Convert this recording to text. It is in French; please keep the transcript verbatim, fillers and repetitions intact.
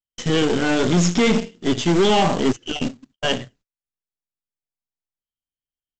c'est euh, risqué, et tu vois, et, ouais.